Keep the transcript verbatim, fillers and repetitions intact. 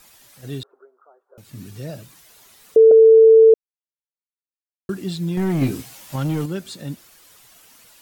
That is to bring Christ out from the dead. The word is near you, on your lips and